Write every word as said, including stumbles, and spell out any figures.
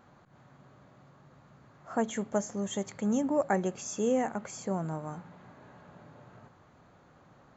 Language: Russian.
хочу послушать книгу алексея аксенова